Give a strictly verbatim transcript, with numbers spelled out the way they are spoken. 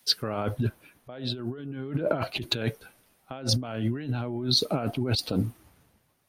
described by the renowned architect as "my greenhouse at Weston".